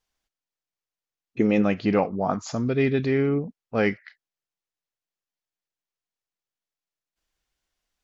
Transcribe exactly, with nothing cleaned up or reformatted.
You mean like you don't want somebody to do like